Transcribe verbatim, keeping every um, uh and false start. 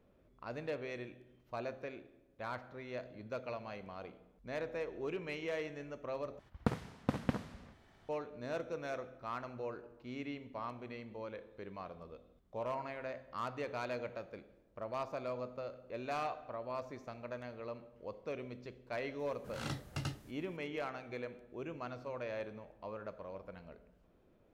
അതിൻ്റെ പേരിൽ ഫലത്തിൽ രാഷ്ട്രീയ യുദ്ധക്കളമായി മാറി. നേരത്തെ ഒരു മെയ്യായി നിന്ന് പ്രവർത്തി ഇപ്പോൾ നേർക്ക് നേർ കാണുമ്പോൾ കീരിയും പാമ്പിനെയും പോലെ പെരുമാറുന്നത്. കൊറോണയുടെ ആദ്യ കാലഘട്ടത്തിൽ പ്രവാസ ലോകത്ത് എല്ലാ പ്രവാസി സംഘടനകളും ഒത്തൊരുമിച്ച് കൈകോർത്ത് ഇരുമെയ്യാണെങ്കിലും ഒരു മനസ്സോടെയായിരുന്നു അവരുടെ പ്രവർത്തനങ്ങൾ.